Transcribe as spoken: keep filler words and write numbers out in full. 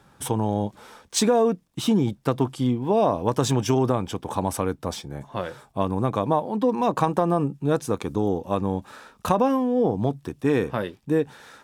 その違う日に行った時は私も冗談ちょっとかまされたしね、はい、あのなんかまあ本当まあ簡単なやつだけど、あのカバンを持ってて、はい、で